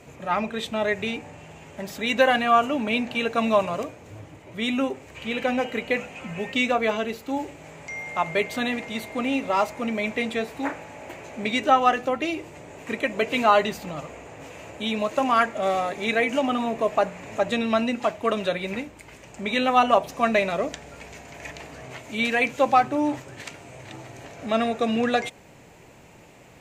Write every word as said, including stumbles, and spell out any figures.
Ramakrishna Reddy and Sridhar అనేవాళ్ళు main కీలకంగా ఉన్నారు. వీళ్ళు కీలకంగా క్రికెట్ బుకీగా వ్యవహరిస్తూ ఆ బెట్స్ అనేవి తీసుకొని రాసుకొని మెయింటైన్ చేస్తూ మిగతా వారితోటి క్రికెట్ బెట్టింగ్ ఆడిస్తున్నారు. ఈ మొత్తం ఈ రైడ్లో మనం ఒక పద్ పద్దెనిమిది మందిని పట్టుకోవడం జరిగింది. మిగిలిన వాళ్ళు అబ్స్కాండ్ అయినారు. ఈ రైడ్తో పాటు మనం ఒక మూడు లక్ష